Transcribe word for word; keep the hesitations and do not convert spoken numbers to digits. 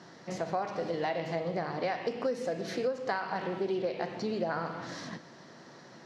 forte dell'area sanitaria e questa difficoltà a reperire attività